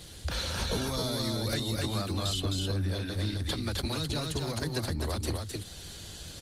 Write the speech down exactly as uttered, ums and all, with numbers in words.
ويؤيد النص الذي تمت مراجعته عدة مرات